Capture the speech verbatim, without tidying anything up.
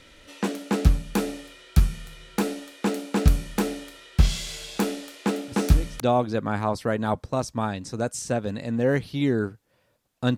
Six dogs at my house right now, plus mine, so that's seven, and they're here until